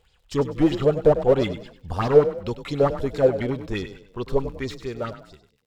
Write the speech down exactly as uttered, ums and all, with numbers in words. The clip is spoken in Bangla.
চব্বিশ ঘন্টা পরেই ভারত দক্ষিণ আফ্রিকার বিরুদ্ধে প্রথম টেস্টে নামছে।